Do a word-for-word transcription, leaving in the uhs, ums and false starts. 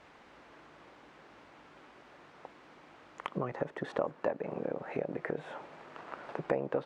Might have to start dabbing though here because the paint doesn't